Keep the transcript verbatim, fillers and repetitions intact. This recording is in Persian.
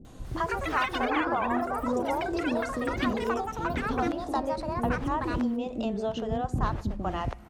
پس لغات موسیقی تاریخ زده و به طرح ایمیل امضا شده را ثبت می‌کند.